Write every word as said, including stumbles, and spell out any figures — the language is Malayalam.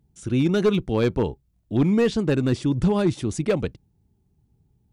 ശ്രീനഗറിൽ പോയപ്പോ ഉന്മേഷം തരുന്ന ശുദ്ധവായു ശ്വസിക്കാൻ പറ്റി.